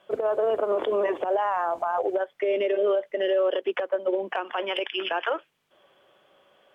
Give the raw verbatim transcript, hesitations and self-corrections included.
urte bat edo notun bezala, ba, udazkenero, udazkenero errepikatzen dugun kanpainarekin datoz.